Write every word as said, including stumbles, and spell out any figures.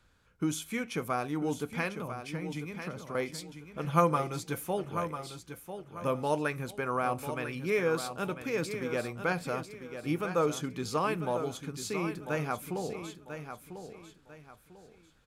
whose future value will depend on changing interest rates and homeowners' default rates. Though modeling has been around for many years and appears to be getting better, even those who design models concede they have flaws.